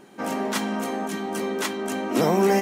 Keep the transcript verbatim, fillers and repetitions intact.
Lonely.